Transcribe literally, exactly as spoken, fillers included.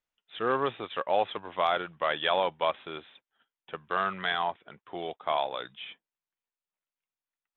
Services are also provided by yellow buses to Bournemouth and Poole College.